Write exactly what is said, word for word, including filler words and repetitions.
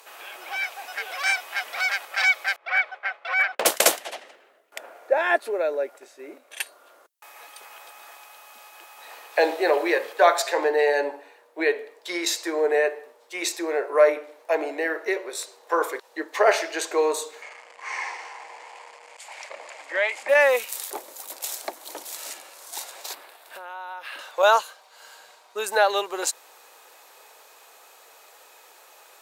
That's what I like to see. And, you know, we had ducks coming in. We had geese doing it. Geese doing it right. I mean, it was perfect. Your pressure just goes. Great day. Uh, well, losing that little bit of